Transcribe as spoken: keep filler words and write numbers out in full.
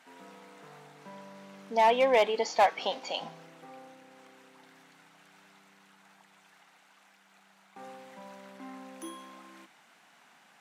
Now you're ready to start painting.